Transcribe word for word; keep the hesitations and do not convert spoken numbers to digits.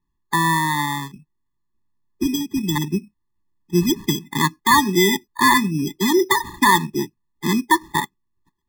a identidade de vocês. Ela está vendo a vida. Ano passado. Ano passado.